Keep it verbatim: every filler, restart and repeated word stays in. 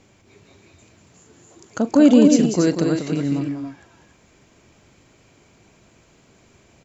какой рейтинг у этого фильма